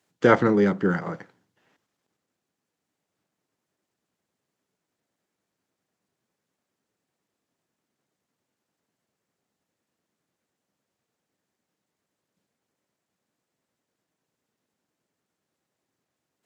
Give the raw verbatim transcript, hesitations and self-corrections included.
Definitely up your alley.